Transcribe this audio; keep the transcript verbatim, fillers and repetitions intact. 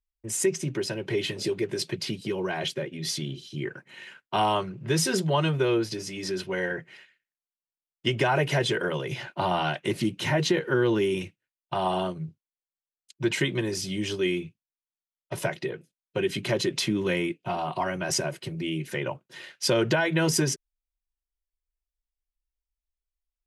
In sixty percent of patients, you'll get this petechial rash that you see here. Um, this is one of those diseases where you got to catch it early. Uh, if you catch it early, um, the treatment is usually effective. But if you catch it too late, uh, R M S F can be fatal. So diagnosis.